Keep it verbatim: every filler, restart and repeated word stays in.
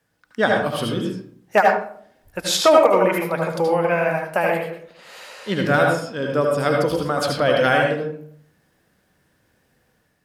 Ja, ja absoluut. Ja, het stookolie van de kantoor, uh, Tijger. Inderdaad, uh, dat houdt toch de maatschappij draaiende.